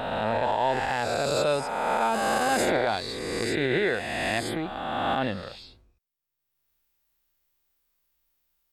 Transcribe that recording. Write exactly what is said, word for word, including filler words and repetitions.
all those guys here next week on Inverse.